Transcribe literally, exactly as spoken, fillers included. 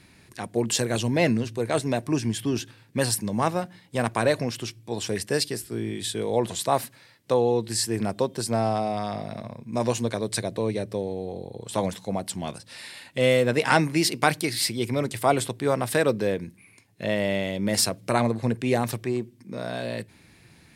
από τους εργαζομένους που εργάζονται με απλούς μισθούς μέσα στην ομάδα για να παρέχουν στους ποδοσφαιριστές και σε όλο το staff το, τις δυνατότητες να, να δώσουν το εκατό τοις εκατό για το, στο αγωνιστικό κομμάτι της ομάδας. Ε, δηλαδή, αν δεις, υπάρχει και συγκεκριμένο κεφάλαιο στο οποίο αναφέρονται ε, μέσα πράγματα που έχουν πει οι άνθρωποι. Ε,